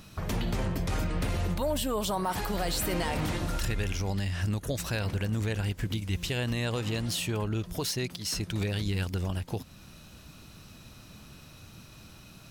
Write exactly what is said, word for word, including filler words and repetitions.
Bonjour Jean-Marc Courage-Sénac. Très belle journée. Nos confrères de la Nouvelle République des Pyrénées reviennent sur le procès qui s'est ouvert hier devant la Cour